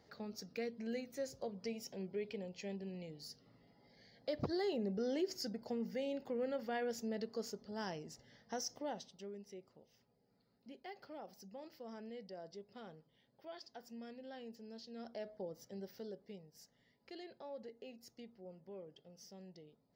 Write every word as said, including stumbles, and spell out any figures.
Come to get the latest updates and breaking and trending news. A plane believed to be conveying coronavirus medical supplies has crashed during takeoff. The aircraft, bound for Haneda, Japan, crashed at Manila International Airport in the Philippines, killing all the eight people on board on Sunday.